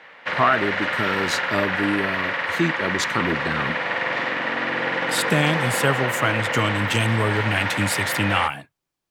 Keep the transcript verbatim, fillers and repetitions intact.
party because of the uh, heat that was coming down. Stan and several friends joined in January of nineteen sixty-nine.